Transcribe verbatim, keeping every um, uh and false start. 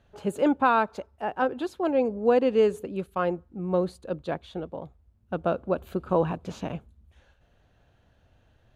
his impact. Uh, I'm just wondering what it is that you find most objectionable about what Foucault had to say.